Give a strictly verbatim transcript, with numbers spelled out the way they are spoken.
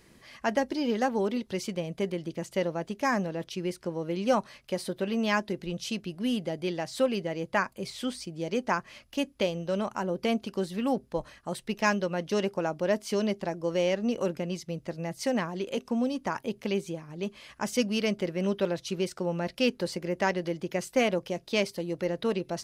Ad aprire i lavori il presidente del Dicastero Vaticano, l'arcivescovo Vegliò, che ha sottolineato i principi guida della solidarietà e sussidiarietà che tendono all'autentico sviluppo, auspicando maggiore collaborazione tra governi, organismi internazionali e comunità ecclesiali. A seguire è intervenuto l'arcivescovo Marchetto, segretario del Dicastero, che ha chiesto agli operatori pastorali